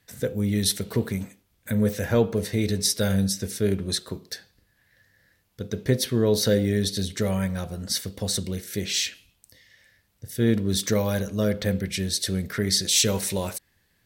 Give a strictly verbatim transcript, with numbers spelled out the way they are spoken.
that were used for cooking, and with the help of heated stones the food was cooked. But the pits were also used as drying ovens for possibly fish. The food was dried at low temperatures to increase its shelf life.